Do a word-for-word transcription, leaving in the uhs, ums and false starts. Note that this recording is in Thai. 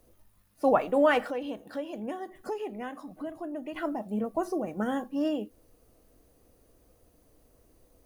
สวยด้วยเคยเห็นเคยเห็นงานเคยเห็นงานของเพื่อนคนหนึ่งที่ทำแบบนี้แล้วก็สวยมากพี่